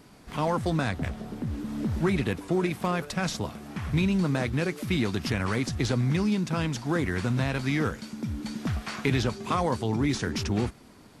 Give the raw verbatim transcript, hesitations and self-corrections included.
Powerful magnet. Rated at forty-five Tesla, meaning the magnetic field it generates is a million times greater than that of the Earth. It is a powerful research tool